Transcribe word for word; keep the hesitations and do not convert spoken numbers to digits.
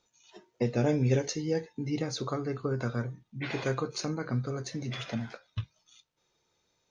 Eta orain migratzaileak dira sukaldeko eta garbiketako txandak antolatzen dituztenak.